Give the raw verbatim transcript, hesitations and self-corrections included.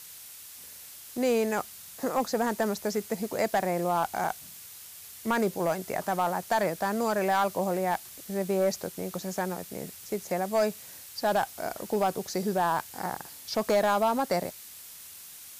Niin, no, onko se vähän tämmöistä sitten niin kuin epäreilua ää, manipulointia tavallaan, että tarjotaan nuorille alkoholia, se vie estot, niin kuin sä sanoit, niin sitten siellä voi saada ää, kuvatuksi hyvää ää, sokeraavaa materiaalia.